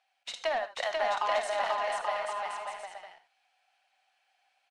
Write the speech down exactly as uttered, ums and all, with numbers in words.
Stirbt at their eyes.